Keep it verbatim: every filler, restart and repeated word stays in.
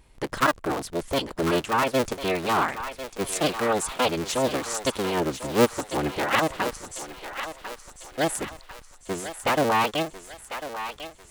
The cop girls will think when they drive into their yard and see a girl's head and shoulders sticking out of the roof of one of their outhouses. Listen, is that a wagon?